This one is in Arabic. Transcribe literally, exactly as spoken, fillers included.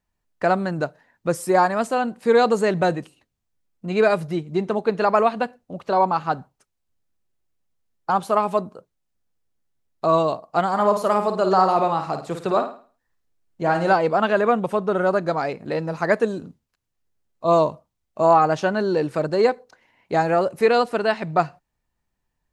كلام من ده. بس يعني مثلا في رياضه زي البادل، نيجي بقى في دي دي انت ممكن تلعبها لوحدك وممكن تلعبها مع حد. انا بصراحه افضل. اه انا انا بقى بصراحه افضل لا العبها مع حد، شفت بقى. يعني لا، يبقى انا غالبا بفضل الرياضه الجماعيه، لان الحاجات ال... اه اه علشان ال- الفرديه. يعني رياض- في رياضات فرديه احبها،